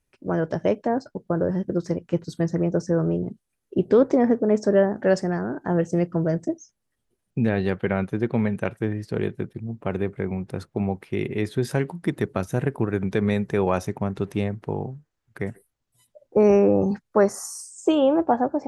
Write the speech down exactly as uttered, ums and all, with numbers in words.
cuando te afectas o cuando dejas que tus, que tus pensamientos te dominen. ¿Y tú tienes alguna historia relacionada? A ver si me convences. Ya, ya, pero antes de comentarte esa historia, te tengo un par de preguntas, como que eso es algo que te pasa recurrentemente o hace cuánto tiempo, ¿qué? Eh, pues sí, me pasa